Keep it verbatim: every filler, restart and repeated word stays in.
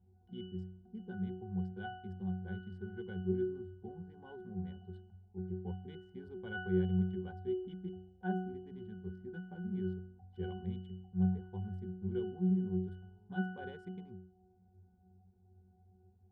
e também por mostrar que estão atrás de seus jogadores nos bons e maus momentos. O que for preciso para apoiar e motivar sua equipe, as líderes de torcida fazem isso. Geralmente, uma performance dura alguns minutos, mas parece que nem